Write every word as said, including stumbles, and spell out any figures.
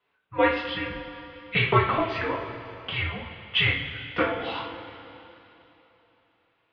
Maestri, efo'i cotio, giw, gin, dywch.